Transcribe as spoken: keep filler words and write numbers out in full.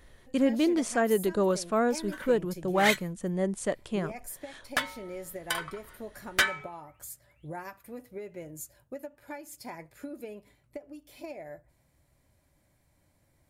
It had been decided to go as far as we could with the wagons and then set camp. The expectation is that our gift will come in a box, wrapped with ribbons, with a price tag proving that we care.